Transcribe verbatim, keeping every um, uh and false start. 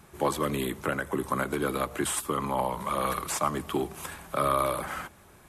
Pozvani pre nekoliko nedelja da prisustvujemo uh, samitu uh,